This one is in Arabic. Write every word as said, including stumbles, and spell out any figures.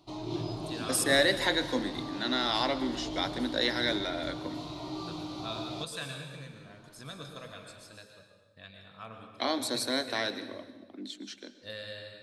بس يا ريت حاجه كوميدي، ان انا عربي مش بعتمد اي حاجه الا كوميدي. طب آه بص، يعني ممكن يبقى كنت زمان بتفرج على مسلسلات بقى، يعني عربي اه، كده، ممكن مسلسلات نتكلم عادي بقى، ما عنديش مشكله. آه